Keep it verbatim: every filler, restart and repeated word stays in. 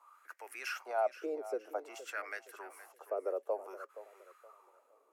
Ich powierzchnia pięćset dwadzieścia metrów kwadratowych.